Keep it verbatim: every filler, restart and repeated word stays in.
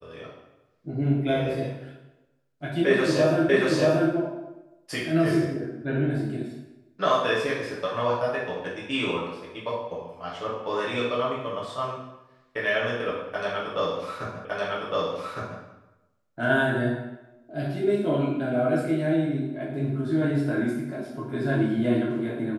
Ujú, claro, sí. Aquí lo Pero que se, pasa, lo pero que se, pasa con... sí, Ah, no, sí, sí, sí, termina si quieres. no, te decía que se tornó bastante competitivo. Los equipos con mayor poderío económico no son generalmente los que están ganando todo. Están ganando todo. Ah, ya. Aquí en México, la, la verdad es que ya hay, hay- inclusive hay estadísticas, porque esa liguilla yo creo que ya tiene